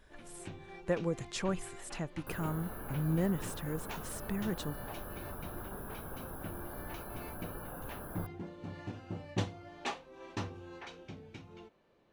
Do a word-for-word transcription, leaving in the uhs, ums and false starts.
that were the choicest have become the ministers of spiritual.